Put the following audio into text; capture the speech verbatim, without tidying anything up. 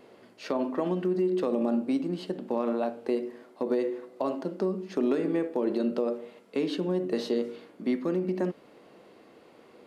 সংক্রমণ রোধে চলমান বিধিনিষেধ বহাল রাখতে হবে অন্তত ষোলোই মে পর্যন্ত। এই সময় দেশে বিপণী বিধান